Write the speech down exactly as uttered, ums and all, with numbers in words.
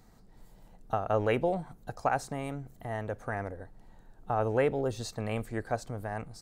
uh, a label, a class name, and a parameter. Uh, the label is just a name for your custom event.